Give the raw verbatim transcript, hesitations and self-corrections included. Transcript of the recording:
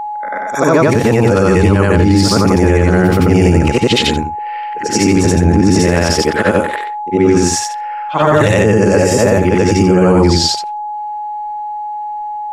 Well, getting into the, you know, these money that I learned from being in the kitchen, because he was an enthusiastic cook. He was hard-headed, as I said, because he would always